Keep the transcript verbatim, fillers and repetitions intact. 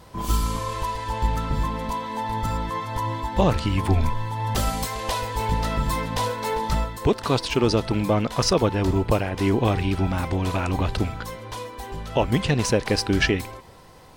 Archívum. Podcast sorozatunkban a Szabad Európa Rádió archívumából válogatunk. A Müncheni szerkesztőség